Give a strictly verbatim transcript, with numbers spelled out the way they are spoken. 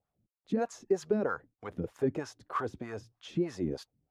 Jets is better with the thickest, crispiest, cheesiest,